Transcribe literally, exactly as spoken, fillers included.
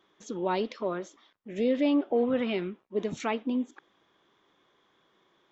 white horse rearing over him with a frightening